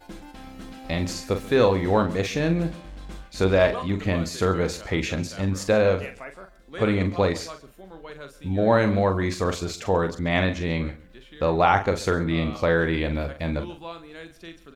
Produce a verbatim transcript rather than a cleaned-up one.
and fulfill your mission so that you can service patients instead of putting in place more and more resources towards managing the lack of certainty and clarity and the and the